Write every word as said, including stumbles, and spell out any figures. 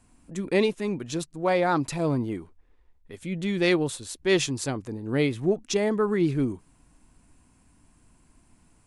do anything but just the way I'm telling you. If you do, they will suspicion something and raise whoop jamboree hoo.